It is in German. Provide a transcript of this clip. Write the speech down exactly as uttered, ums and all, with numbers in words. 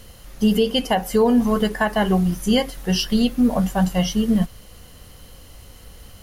Die Vegetation wurde katalogisiert, beschrieben und von verschiedenen